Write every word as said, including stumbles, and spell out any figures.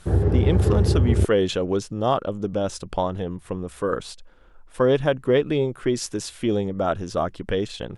The influence of Euphrasia was not of the best upon him from the first, for it had greatly increased this feeling about his occupation.